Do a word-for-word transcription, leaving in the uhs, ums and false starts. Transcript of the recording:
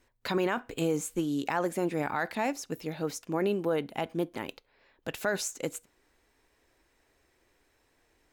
Coming up is the Alexandria Archives with your host Morning Wood at midnight. But first, it's